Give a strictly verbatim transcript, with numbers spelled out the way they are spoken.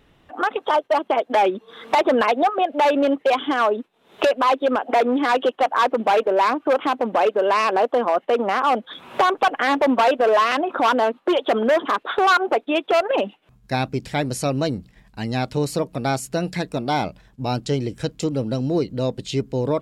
nó cái chạy xe chạy đầy cái chùm này nhóm miền đây miền xe hào cái bài chỉ mà đánh hai cái cắt ai bầm bấy đờ lá suốt hai bầm bấy đờ lá lấy tới họ tinh ná on tam cắt ai bầm bấy đờ lá này khó là tiệt chấm nước hạt plam tại chia chốn nàyการปิดท้ายมาสอนmìnhอาญาโทสรกกันดาสตั้งทัดกันดาบานใจหลีกขัดชุดดำดังมุ้ยดอปจีโปรถ